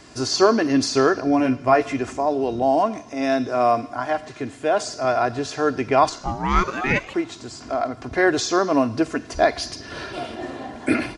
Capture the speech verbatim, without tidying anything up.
As a sermon insert, I want to invite you to follow along, and um, I have to confess, uh, I just heard the gospel preached. I uh, prepared a sermon on a different text.